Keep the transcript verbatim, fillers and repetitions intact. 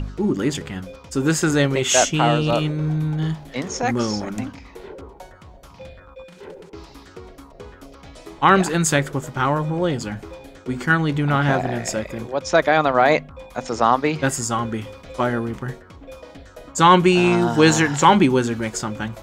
Ooh, laser cam. So this is a machine insects, moon. I think. Arms yeah. insect with the power of a laser. We currently do not okay. have an insect in. What's that guy on the right? That's a zombie? That's a zombie. Fire Reaper. Zombie uh... wizard. Zombie wizard makes something.